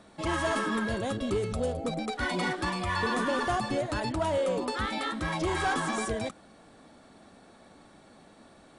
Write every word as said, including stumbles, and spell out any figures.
Jesus mele bi ebu epo. Olo tape alua e. Jesus se